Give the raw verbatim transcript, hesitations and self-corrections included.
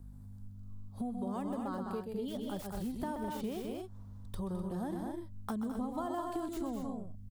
હું બોન્ડ માર્કેટની અસ્થિરતા વિશે થોડો ડર અનુભવવા લાગ્યો છું.